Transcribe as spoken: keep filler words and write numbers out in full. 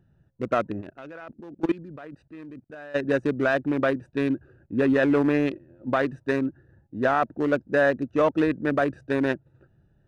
बताते हैं। अगर आपको कोई भी वाइट स्टेन दिखता है, जैसे ब्लैक में वाइट स्टेन या येलो में वाइट स्टेन, या आपको लगता है कि चॉकलेट में वाइट स्टेन है,